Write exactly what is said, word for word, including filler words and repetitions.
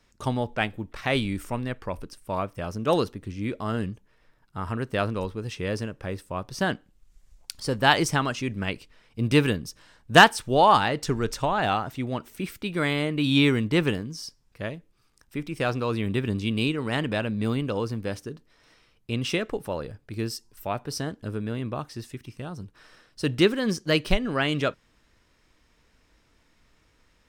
Commonwealth Bank would pay you from their profits five thousand dollars because you own one hundred thousand dollars worth of shares and it pays five percent. So that is how much you'd make in dividends. That's why to retire, if you want fifty grand a year in dividends, okay, fifty thousand dollars a year in dividends, you need around about a million dollars invested in share portfolio because five percent of a million bucks is fifty thousand. So dividends, they can range up.